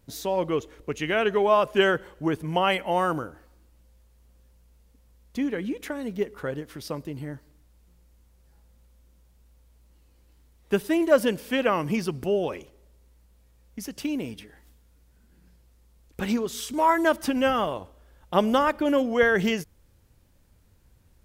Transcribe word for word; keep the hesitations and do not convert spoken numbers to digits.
Saul goes, but you got to go out there with my armor. Dude, are you trying to get credit for something here? The thing doesn't fit on him. He's a boy. He's a teenager. But he was smart enough to know, I'm not going to wear his